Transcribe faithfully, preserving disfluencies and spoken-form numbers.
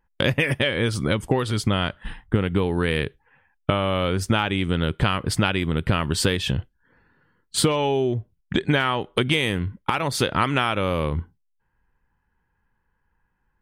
it's, of course, it's not going to go red. Uh, it's not even a com- it's not even a conversation. So now, again, I don't say I'm not a.